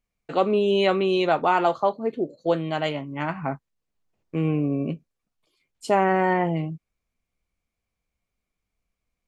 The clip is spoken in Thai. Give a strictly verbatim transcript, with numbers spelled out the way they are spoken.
ก็มีมีแบบว่าเราเข้าให้ถูกคนอะไรอย่างเงี้ยค่ะอืมใช่